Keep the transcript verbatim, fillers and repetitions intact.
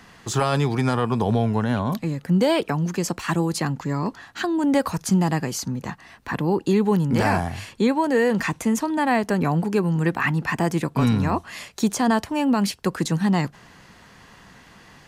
고스란히 우리나라로 넘어온 거네요. 예, 근데 영국에서 바로 오지 않고요. 한 군데 거친 나라가 있습니다. 바로 일본인데요. 네. 일본은 같은 섬나라였던 영국의 문물을 많이 받아들였거든요. 음. 기차나 통행 방식도 그중 하나였고.